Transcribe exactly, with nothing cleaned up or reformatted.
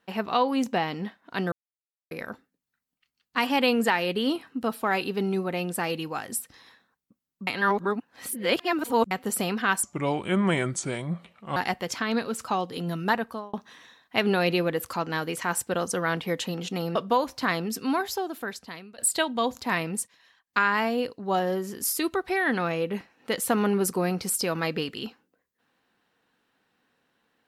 I have always been a nervous warrior. I had anxiety before I even knew what anxiety was. They came at the same hospital in Lansing. Uh, at the time, it was called Ingham Medical. I have no idea what it's called now. These hospitals around here changed name. But both times, more so the first time, but still both times, I was super paranoid that someone was going to steal my baby.